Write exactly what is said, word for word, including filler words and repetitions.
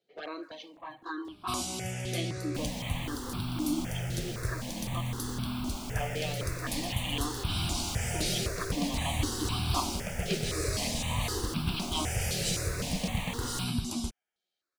quaranta cinquanta anni fa sentivo laureare in farmacia uscita con una cattiva e